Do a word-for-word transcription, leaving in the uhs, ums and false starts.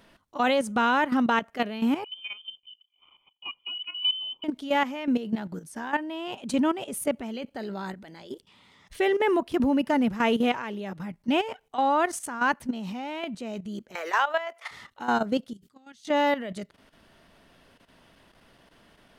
और इस बार हम बात कर रहे हैं किया है मेघना गुलजार ने, जिन्होंने इससे पहले तलवार बनाई। फिल्म में मुख्य भूमिका निभाई है आलिया भट्ट ने और साथ में है जयदीप अहलावत, विकी कौशल, रजत